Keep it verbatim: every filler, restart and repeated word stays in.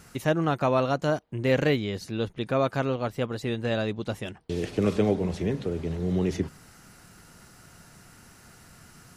una cabalgata de Reyes, lo explicaba Carlos García, presidente de la Diputación. Es que no tengo conocimiento de que ningún municipio